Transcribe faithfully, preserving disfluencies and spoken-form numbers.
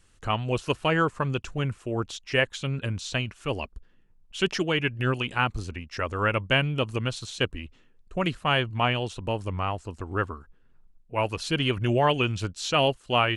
Come was the fire from the twin forts Jackson and Saint Philip, situated nearly opposite each other at a bend of the Mississippi, twenty-five miles above the mouth of the river, while the city of New Orleans itself lies